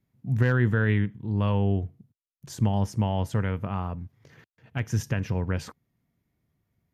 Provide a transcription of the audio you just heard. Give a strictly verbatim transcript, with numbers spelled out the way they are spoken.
very, very low, small, small sort of um, existential risk